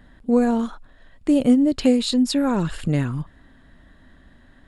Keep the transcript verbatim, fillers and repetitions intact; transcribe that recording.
Well, the invitations are off now.